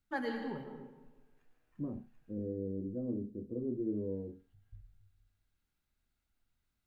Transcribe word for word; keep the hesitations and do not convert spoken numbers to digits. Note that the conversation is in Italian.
Una delle due. Ma eh, diciamo che se proprio devo